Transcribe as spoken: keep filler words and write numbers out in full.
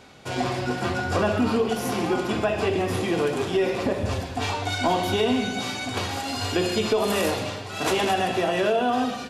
On a toujours ici le petit paquet, bien sûr, qui est entier, le petit corner, rien à l'intérieur.